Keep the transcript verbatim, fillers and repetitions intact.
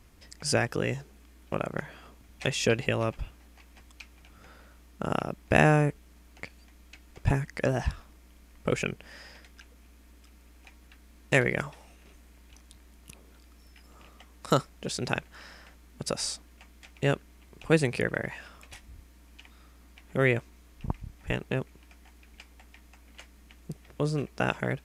Exactly. Whatever. I should heal up. Uh, back... Pack... Ugh. Potion. There we go. Huh. Just in time. What's this? Yep. Poison cure berry. Who are you? Pan... Nope. Wasn't that hard.